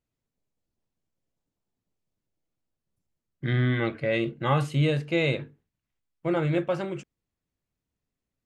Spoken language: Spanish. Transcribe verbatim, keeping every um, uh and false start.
Mm, ok. No, sí, es que, bueno, a mí me pasa mucho.